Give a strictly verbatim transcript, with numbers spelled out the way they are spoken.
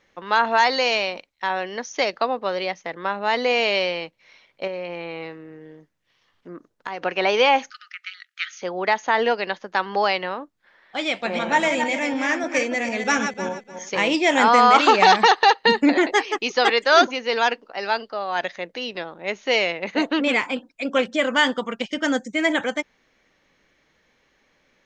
Más vale, a ver, no sé, ¿cómo podría ser? Más vale, em, mm, ay, porque la idea es como que te aseguras algo que no está tan bueno. Oye, pues más vale Eh, dinero en mano que dinero en el banco. sí. Ahí yo lo Oh. entendería. Y sobre todo si es el, bar- el banco argentino, ese. Eh, Mira, en, en cualquier banco, porque es que cuando tú tienes la plata